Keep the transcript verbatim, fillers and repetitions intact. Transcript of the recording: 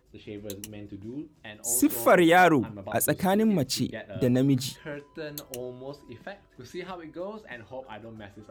Siffar yaro a tsakanin mace da namiji.